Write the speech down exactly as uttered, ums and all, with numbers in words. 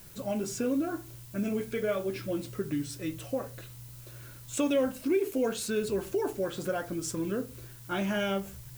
on the cylinder, and then we figure out which ones produce a torque. So there are three forces, or four forces that act on the cylinder. I have